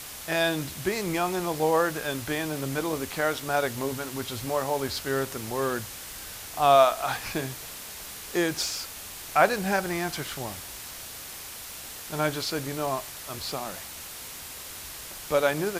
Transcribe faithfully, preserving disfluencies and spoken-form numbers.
And being young in the Lord and being in the middle of the charismatic movement, which is more Holy Spirit than Word, uh, it's, I didn't have any answers for him. And I just said, you know, I'm sorry. But I knew that